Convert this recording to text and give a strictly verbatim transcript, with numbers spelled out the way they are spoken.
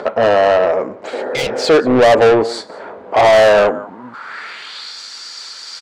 uh, certain levels are